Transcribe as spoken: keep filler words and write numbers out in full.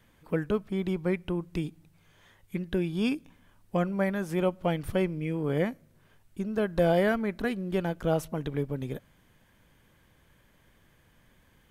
equal to P D by two T into E one minus zero point five mu A. In the diameter inge na cross multiply பண்ணிக்கிறேன்.